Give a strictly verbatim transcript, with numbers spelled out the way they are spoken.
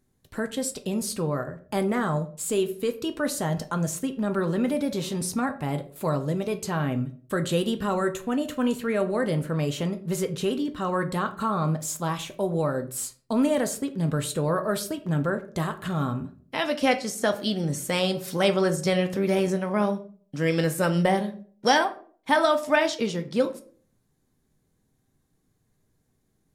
Purchased in-store. And now, save fifty percent on the Sleep Number limited edition smart bed for a limited time. For J D Power twenty twenty-three award information, visit j d power dot com slash awards. Only at a Sleep Number store or sleep number dot com. Ever catch yourself eating the same flavorless dinner three days in a row? Dreaming of something better? Well, HelloFresh is your guilt